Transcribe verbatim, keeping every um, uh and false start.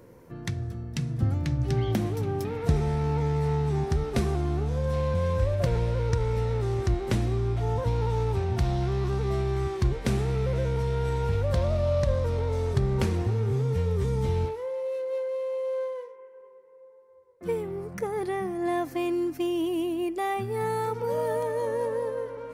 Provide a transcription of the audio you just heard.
Karalaven vi